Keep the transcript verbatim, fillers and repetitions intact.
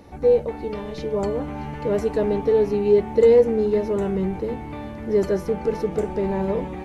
de Okinawa, Chihuahua, que básicamente los divide tres millas solamente, o sea, está súper súper pegado.